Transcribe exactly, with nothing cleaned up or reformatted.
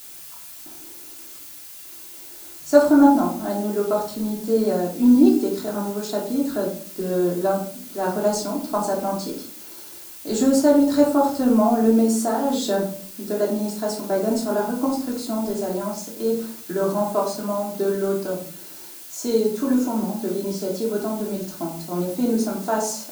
S'offre maintenant à nous l'opportunité unique d'écrire un nouveau chapitre de la relation transatlantique. Et je salue très fortement le message de l'administration Biden sur la reconstruction des alliances et le renforcement de l'OTAN. C'est tout le fondement de l'initiative OTAN deux mille trente. En effet, nous sommes face